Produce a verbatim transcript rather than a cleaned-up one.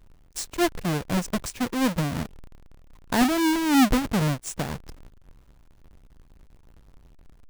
struck you as extraordinary. I don't mean that.